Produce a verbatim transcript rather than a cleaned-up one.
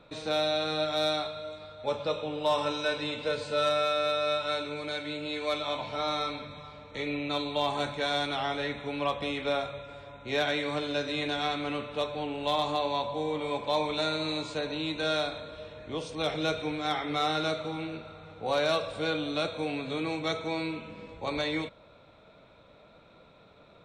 واتقوا الله الذي تساءلون به والأرحام إن الله كان عليكم رقيبا يا أيها الذين آمنوا اتقوا الله وقولوا قولا سديدا يصلح لكم أعمالكم ويغفر لكم ذنوبكم ومن يطع